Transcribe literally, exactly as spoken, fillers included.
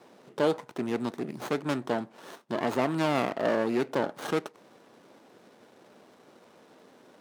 Toľko k tým jednotlivým segmentom. No a za mňa je to všetko